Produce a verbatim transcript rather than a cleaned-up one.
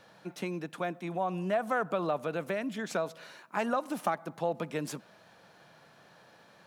nineteen to twenty-one, never, beloved, avenge yourselves. I love the fact that Paul begins